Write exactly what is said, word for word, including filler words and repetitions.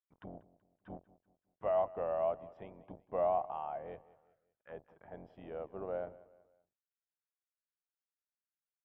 du, du bør gøre, de ting, du bør eje, at han siger, ved du hvad,